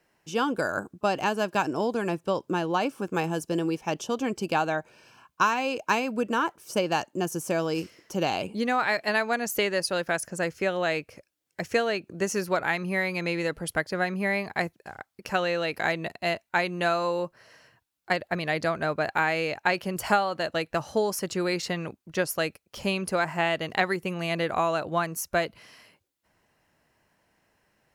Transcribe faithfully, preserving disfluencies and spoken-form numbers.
younger, but as I've gotten older and I've built my life with my husband and we've had children together, I I would not say that necessarily today. You know, I, and I want to say this really fast because I feel like I feel like this is what I'm hearing and maybe the perspective I'm hearing. I uh, Kelly, like I I know. I, I mean, I don't know, but I, I can tell that like the whole situation just like came to a head and everything landed all at once. But